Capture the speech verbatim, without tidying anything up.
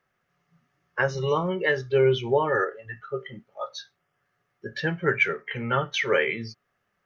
As long as there is water in the cooking pot, the temperature cannot rise